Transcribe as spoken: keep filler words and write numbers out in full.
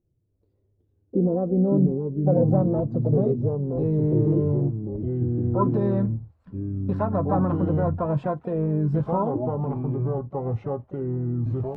עם הרב ינון פלזן מארצות הברית. עוד פתיחה, והפעם אנחנו נדבר על פרשת זכור.